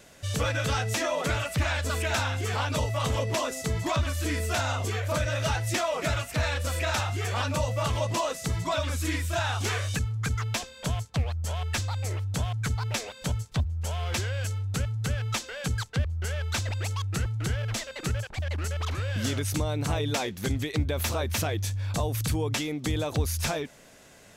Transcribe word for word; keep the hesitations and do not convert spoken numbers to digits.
Föderation, ja das kann das gar. Hannover robust, Grumbles Caesar. Föderation, ja das kann das gar. Hannover robust, Grumbles Caesar. Jedes Mal ein Highlight, wenn wir in der Freizeit auf Tour gehen, Belarus teilt.